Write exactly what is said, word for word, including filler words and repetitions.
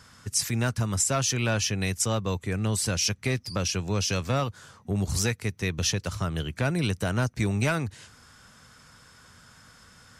את ספינת המסע שלה שנעצרה באוקיינוס השקט בשבוע שעבר ומוחזקת בשטח האמריקני. לטענת פיונגיאנג,